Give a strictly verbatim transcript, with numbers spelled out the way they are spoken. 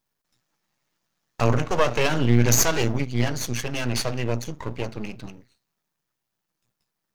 Aurreko batean Librezale wikian zuzenean esaldi batzuk kopiatu nituen.